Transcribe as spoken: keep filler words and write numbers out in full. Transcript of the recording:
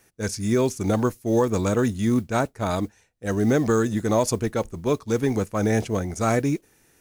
That's yields, the number four, the letter U dot com. And remember, you can also pick up the book, Living with Financial Anxiety.